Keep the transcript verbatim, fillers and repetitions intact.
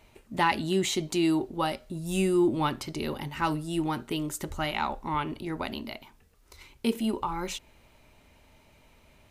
that you should do what you want to do and how you want things to play out on your wedding day. If you are